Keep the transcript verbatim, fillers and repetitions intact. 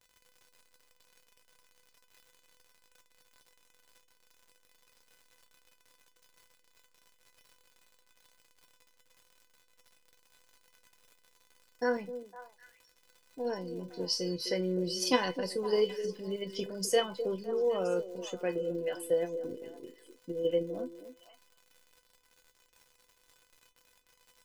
Ah oui. Ouais, donc euh, c'est une famille de musiciens à la fin. Est-ce que vous avez, vous faisiez des petits concerts entre vous euh, pour, je sais pas, des anniversaires ou des, des événements?